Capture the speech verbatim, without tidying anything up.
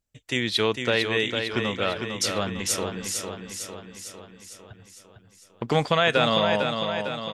っていう状態で行くのが一番理想です。僕もこの間の、